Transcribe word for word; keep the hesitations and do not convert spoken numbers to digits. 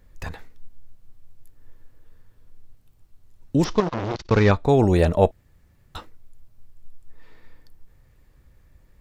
Uskonnon historia koulujen op